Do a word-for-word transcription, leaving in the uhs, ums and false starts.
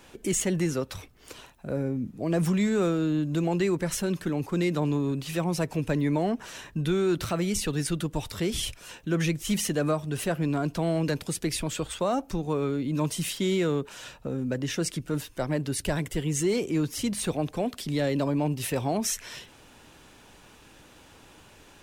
et celle des autres. Euh, on a voulu euh, demander aux personnes que l'on connaît dans nos différents accompagnements de travailler sur des autoportraits. L'objectif, c'est d'abord de faire une, un temps d'introspection sur soi pour euh, identifier euh, euh, bah, des choses qui peuvent permettre de se caractériser et aussi de se rendre compte qu'il y a énormément de différences.